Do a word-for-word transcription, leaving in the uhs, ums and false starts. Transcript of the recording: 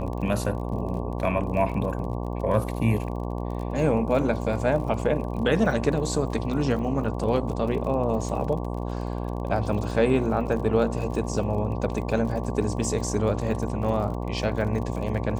اتمسك واتعمل له محضر وحوارات كتير. ايوه بقول لك فا- فاهم حرفيا. بعيدا عن كده، بص هو التكنولوجيا عموما اتطورت بطريقه صعبه. يعني انت متخيل عندك دلوقتي حته زي ما هو انت بتتكلم في حته السبيس اكس دلوقتي، حته ان هو يشغل نت في اي مكان في